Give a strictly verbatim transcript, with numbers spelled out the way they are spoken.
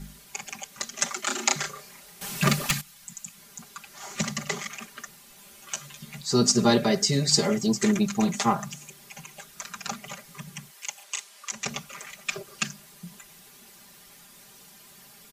So let's divide it by two, so everything's going to be zero point five.